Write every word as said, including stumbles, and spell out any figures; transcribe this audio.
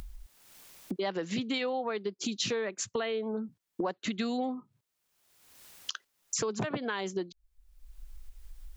They have a video where the teacher explains what to do. So it's very nice. The